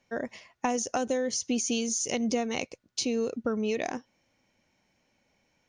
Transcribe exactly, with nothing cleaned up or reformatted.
as other species endemic to Bermuda.